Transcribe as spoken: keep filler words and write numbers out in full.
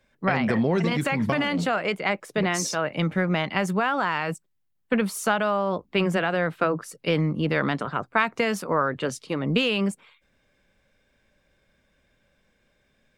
Right. And the more and that it's you exponential, combine, it's exponential yes. improvement, as well as sort of subtle things that other folks in either mental health practice or just human beings